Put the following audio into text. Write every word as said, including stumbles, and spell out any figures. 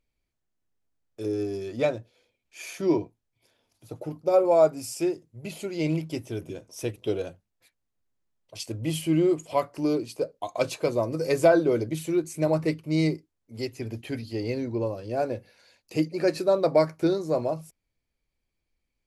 Eee, yani şu mesela Kurtlar Vadisi bir sürü yenilik getirdi sektöre. İşte bir sürü farklı işte a- açı kazandırdı. Ezel de öyle. Bir sürü sinema tekniği getirdi Türkiye yeni uygulanan. Yani teknik açıdan da baktığın zaman